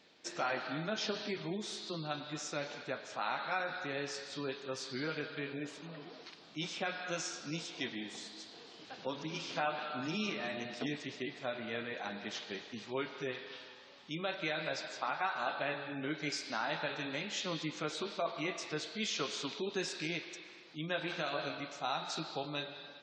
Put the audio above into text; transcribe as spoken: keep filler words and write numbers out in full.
da immer schon gewusst und haben gesagt, der Pfarrer, der ist zu etwas Höherem berufen. Ich habe das nicht gewusst. Und ich habe nie eine kirchliche Karriere angestrebt. Ich wollte immer gern als Pfarrer arbeiten, möglichst nahe bei den Menschen. Und ich versuche auch jetzt als Bischof, so gut es geht, immer wieder auch an die Pfarrer zu kommen